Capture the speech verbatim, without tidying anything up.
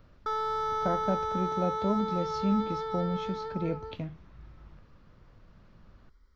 Как открыть лоток для симки с помощью скрепки.